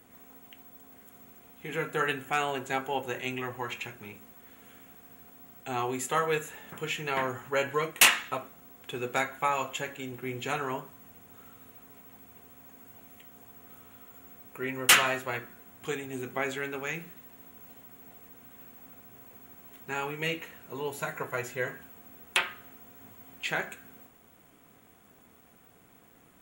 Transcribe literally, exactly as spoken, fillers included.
Here's our third and final example of the angler horse checkmate. Uh, we start with pushing our red rook up to the back file, checking green general. Green replies by putting his advisor in the way. Now we make a little sacrifice here. Check.